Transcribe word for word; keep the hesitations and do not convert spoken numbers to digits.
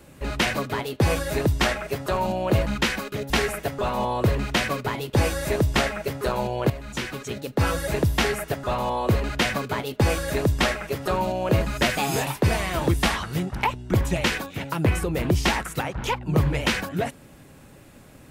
and everybody take to work it on it. Twist the ball and everybody take to work it on it. Take it, take it, bounce it, twist the ball and everybody take to work it on it. Let's down, we ballin' every day. I make so many shots like cameraman. Let's